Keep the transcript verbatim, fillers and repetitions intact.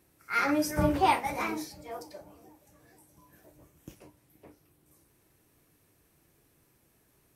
I'm just doing it, but I'm still doing it.